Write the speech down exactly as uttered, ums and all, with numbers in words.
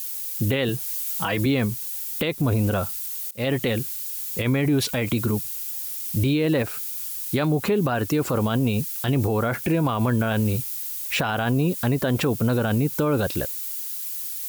Del, I B M, take Mahindra, Airtel, एमेड्यूस I T group, D L F ह्या मुखेल भारतीय फर्मांनी आनी भोवराष्ट्रीय महामंडळांनी शारांनी आनी तांच्या उपनगरांनी तळ घातल्यात.